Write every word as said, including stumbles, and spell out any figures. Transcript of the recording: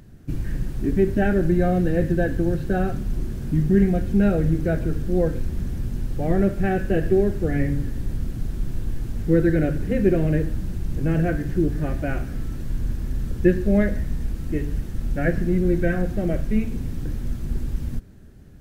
If it's at or beyond the edge of that doorstop, you pretty much know you've got your forks far enough past that door frame where they're going to pivot on it and not have your tool pop out. At this point, get nice and evenly balanced on my feet.